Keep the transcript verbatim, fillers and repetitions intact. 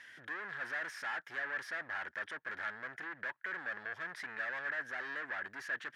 दोन हजार सात ह्या वर्सा भारताचो प्रधानमंत्री डॉक्टर मनमोहन सिंगा वांगडा जाल्ले वाडदिसाचे